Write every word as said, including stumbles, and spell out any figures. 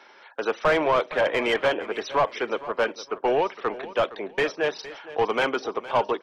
As a framework, uh, in the event of a disruption that prevents the board from conducting business or the members of the public